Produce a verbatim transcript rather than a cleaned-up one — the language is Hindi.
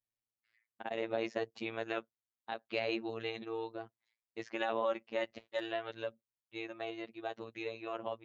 अरे भाई सच्ची मतलब, अब क्या ही बोले इन लोगों का। इसके अलावा और क्या चल रहा है मतलब। ये तो मैनेजर की बात होती रहेगी, और हॉबी